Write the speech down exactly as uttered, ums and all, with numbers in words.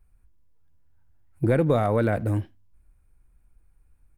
Garba wala ɗon.